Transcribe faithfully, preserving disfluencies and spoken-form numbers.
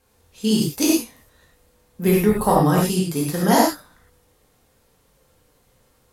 Hiti, vill du komma hit till mig?